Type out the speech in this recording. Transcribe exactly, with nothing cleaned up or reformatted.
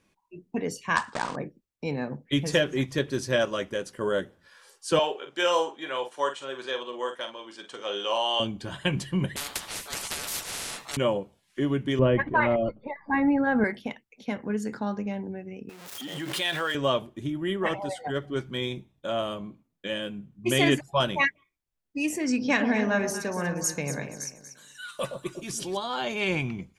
he put his hat down, like, you know. He his, tipped, he tipped his hat like that's correct. So Bill, you know, fortunately was able to work on movies that took a long time to make. No, it would be like Can't Buy, uh, Can't Buy Me Love, or can't can't what is it called again? The movie that you, you Can't Hurry Love. He rewrote the script with me um, and he made it funny. He says You Can't Hurry Love is still one of his favorites. Oh, he's lying.